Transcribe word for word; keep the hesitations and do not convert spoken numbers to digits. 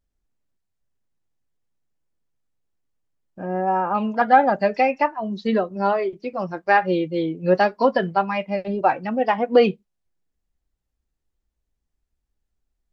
Ờ, ông đó đó là theo cái cách ông suy luận thôi, chứ còn thật ra thì thì người ta cố tình ta may theo như vậy nó mới ra happy.